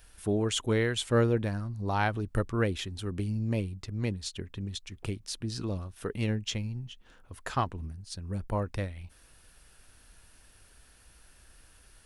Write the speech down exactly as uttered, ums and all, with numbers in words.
Four squares further down, lively preparations were being made to minister to Mister Catesby's love for interchange of compliments and repartee.